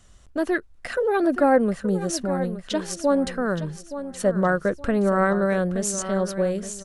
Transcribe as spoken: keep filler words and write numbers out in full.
Mother, come around the garden with me this morning, just one turn, said Margaret, putting her arm around Missus Hale's waist.